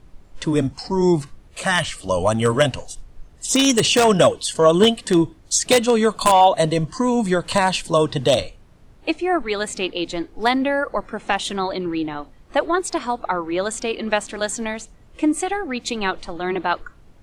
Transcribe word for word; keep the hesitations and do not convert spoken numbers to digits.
to improve cash flow on your rentals. See the show notes for a link to schedule your call and improve your cash flow today. If you're a real estate agent, lender, or professional in Reno that wants to help our real estate investor listeners, consider reaching out to learn about